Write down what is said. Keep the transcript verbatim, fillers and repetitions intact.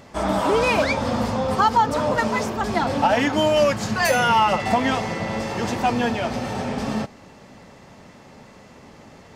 미리 사 번 천구백팔십삼 년. 아이고 진짜. 네. 성형 육십삼 년이요.